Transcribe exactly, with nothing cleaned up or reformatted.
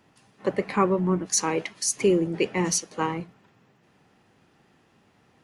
But the carbon monoxide was stealing the air supply.